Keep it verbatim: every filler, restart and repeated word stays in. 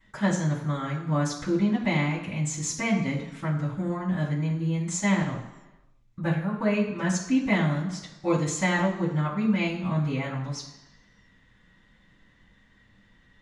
A cousin of mine was put in a bag and suspended from the horn of an Indian saddle, but her weight must be balanced or the saddle would not remain on the animal's